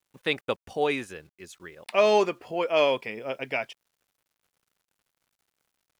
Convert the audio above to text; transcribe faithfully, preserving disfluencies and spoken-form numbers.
think the poison is real. Oh, the po- Oh, okay. I, I got you.